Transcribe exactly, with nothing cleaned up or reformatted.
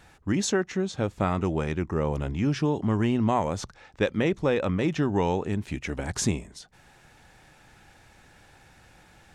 researchers have found a way to grow an unusual marine mollusk that may play a major role in future vaccines.